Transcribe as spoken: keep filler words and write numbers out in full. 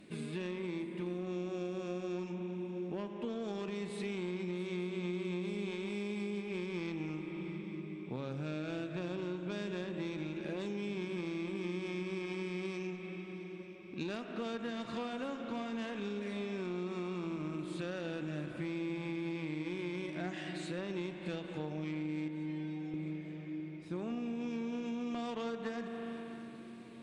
الزيتون وطور سينين وهذا البلد الأمين لقد خلقنا الإنسان في أحسن تقويم ثم رددنا